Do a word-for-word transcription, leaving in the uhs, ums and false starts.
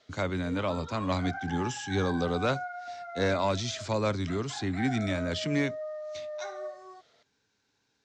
Kaybedenlere Allah'tan rahmet diliyoruz. Yaralılara da e, acil şifalar diliyoruz sevgili dinleyenler. Şimdi